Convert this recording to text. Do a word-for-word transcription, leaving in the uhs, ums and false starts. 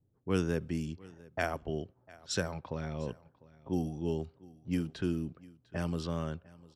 whether that be Apple, SoundCloud, Google, YouTube, Amazon,